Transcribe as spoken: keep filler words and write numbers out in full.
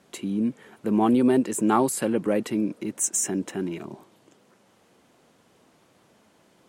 fourteen, the monument is now celebrating its centennial.